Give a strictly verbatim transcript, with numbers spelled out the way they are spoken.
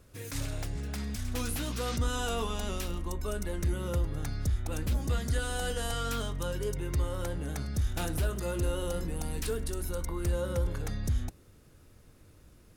Uzuka mawa kopanda drama Banyumba njala balebe mana Anzanga lamya chocho sakuyanga